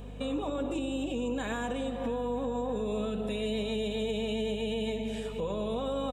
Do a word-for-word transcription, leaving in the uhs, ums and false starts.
মদিনার পথে ও